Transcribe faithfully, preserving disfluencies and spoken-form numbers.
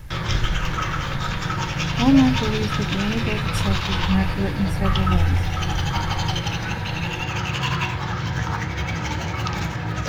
Walmart believes that the integrated circuit can operate in several ways.